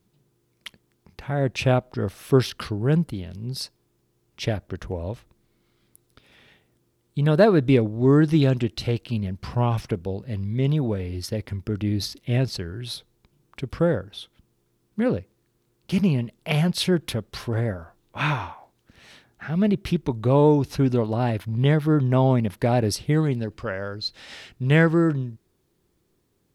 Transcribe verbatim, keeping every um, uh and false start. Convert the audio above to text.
entire chapter of First Corinthians, chapter twelve. You know, that would be a worthy undertaking and profitable in many ways that can produce answers to prayers. Really, getting an answer to prayer. Wow. How many people go through their life never knowing if God is hearing their prayers, never